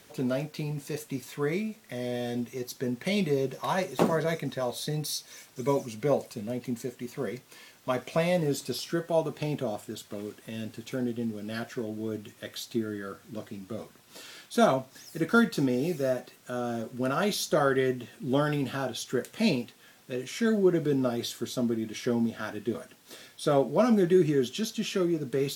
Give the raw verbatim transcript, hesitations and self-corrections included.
in nineteen fifty-three, and it's been painted, I, as far as I can tell, since the boat was built in nineteen fifty-three. My plan is to strip all the paint off this boat and to turn it into a natural wood exterior looking boat. So it occurred to me that uh, when I started learning how to strip paint, that it sure would have been nice for somebody to show me how to do it. So what I'm going to do here is just to show you the basics.